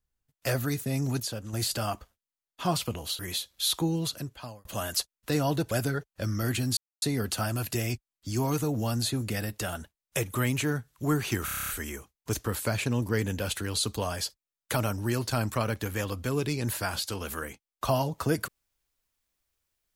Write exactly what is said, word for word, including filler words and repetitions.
everything would suddenly stop. Hospitals, schools, and power plants, they all depend on weather, emergency, or time of day. You're the ones who get it done. At Grainger, we're here for you with professional-grade industrial supplies. Count on real-time product availability and fast delivery. Call, click,